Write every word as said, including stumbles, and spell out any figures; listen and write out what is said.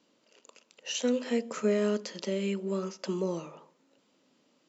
Shanghai queer today wants tomorrow.